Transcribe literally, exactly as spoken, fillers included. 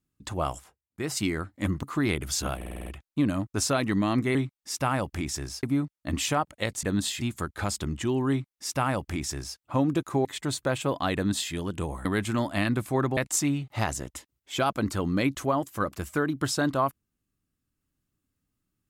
twelfth. This year, embrace creative side. You know, the side your mom gave you. Style Pieces. You and shop Etsy for custom jewelry, style pieces, home decor, extra special items she'll adore. Original and affordable. Etsy has it. Shop until May twelfth for up to thirty percent off.